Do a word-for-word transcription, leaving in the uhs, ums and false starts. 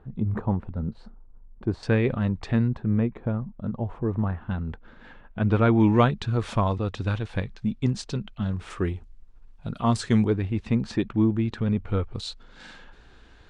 in confidence, to say I intend to make her an offer of my hand, and that I will write to her father to that effect the instant I am free, and ask him whether he thinks it will be to any purpose.